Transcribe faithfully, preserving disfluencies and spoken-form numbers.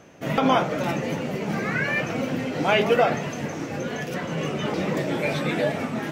Ma itu dah.